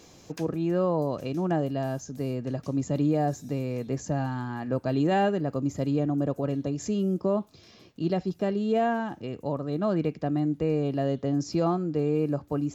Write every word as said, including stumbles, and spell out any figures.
Ocurrido en una de las, de, de las comisarías de, de esa localidad, la comisaría número cuarenta y cinco, y la Fiscalía eh, ordenó directamente la detención de los policías